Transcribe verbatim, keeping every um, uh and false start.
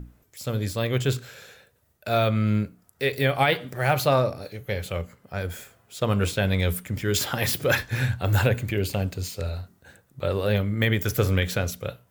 some of these languages. Um, it, you know, I perhaps I'll okay. So I have some understanding of computer science, but I'm not a computer scientist. Uh, but you know, maybe this doesn't make sense. But